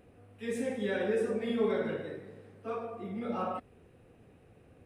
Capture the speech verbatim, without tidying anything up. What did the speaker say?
कैसे किया, ये सब नहीं होगा करके, तब आप